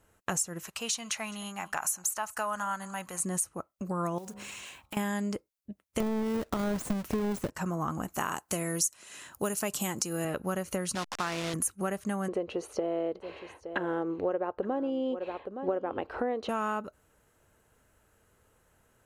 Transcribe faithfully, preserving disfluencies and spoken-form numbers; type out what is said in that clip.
a certification training. I've got some stuff going on in my business w- world. And there are some fears that come along with that. There's, what if I can't do it? What if there's no clients? What if no one's interested? Um, what about the money? What about the money? What about my current job?